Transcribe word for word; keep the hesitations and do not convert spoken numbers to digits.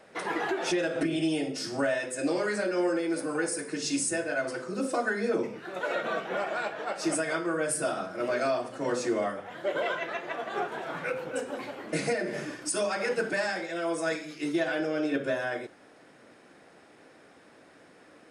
She had a beanie and dreads, and the only reason I know her name is Marissa because she said that. I was like, who the fuck are you? She's like, I'm Marissa. And I'm like, oh, of course you are. And so I get the bag, and I was like, yeah, I know I need a bag.